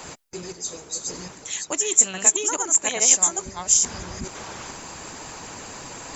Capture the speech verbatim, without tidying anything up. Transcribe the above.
удивительно как много настоящего